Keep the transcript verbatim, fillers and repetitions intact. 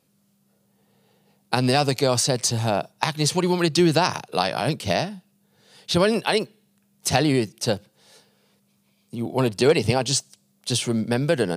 And the other girl said to her, Agnes, what do you want me to do with that? Like, I don't care. She said, well, I didn't, I didn't tell you to, you want to do anything. I just, just remembered and